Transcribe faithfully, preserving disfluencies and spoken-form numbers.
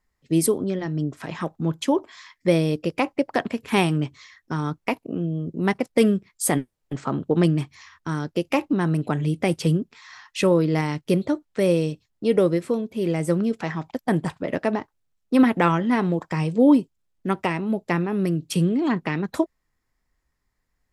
Ví dụ như là mình phải học một chút về cái cách tiếp cận khách hàng này, uh, cách marketing sản phẩm của mình này, uh, cái cách mà mình quản lý tài chính, rồi là kiến thức về, như đối với Phương thì là giống như phải học tất tần tật vậy đó các bạn. Nhưng mà đó là một cái vui, nó cái một cái mà mình chính là cái mà thúc